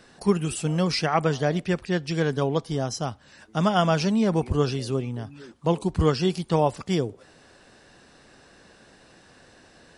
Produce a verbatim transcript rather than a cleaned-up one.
کورد و سونە و شیعە بەشداری پێ بکرێت جگە لە دەوڵەتی یاسا. ئەمە ئاماژە نییە بۆ پرۆژەی زۆرینە، بەڵکو پرۆژەیەکی تەوافقیە و